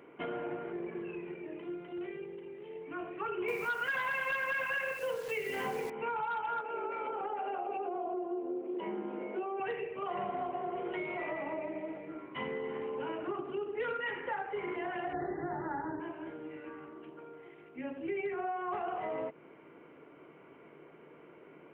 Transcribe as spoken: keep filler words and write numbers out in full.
Dios mío.